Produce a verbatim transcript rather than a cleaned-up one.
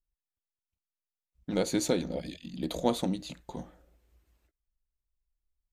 Bah c'est ça, il y en a, les trois sont mythiques quoi.